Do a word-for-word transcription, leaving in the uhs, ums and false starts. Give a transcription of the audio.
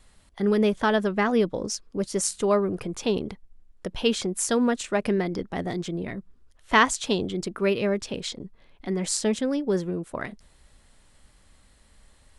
And when they thought of the valuables which this storeroom contained, the patience so much recommended by the engineer, fast changed into great irritation, and there certainly was room for it.